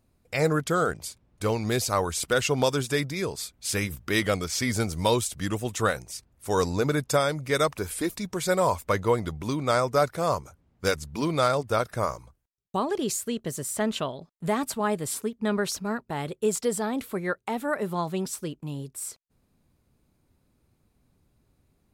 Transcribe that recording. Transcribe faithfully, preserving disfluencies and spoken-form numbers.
and returns. Don't miss our special Mother's Day deals. Save big on the season's most beautiful trends. For a limited time, get up to fifty percent off by going to Blue Nile dot com. That's Blue Nile dot com. Quality sleep is essential. That's why the Sleep Number Smart Bed is designed for your ever-evolving sleep needs.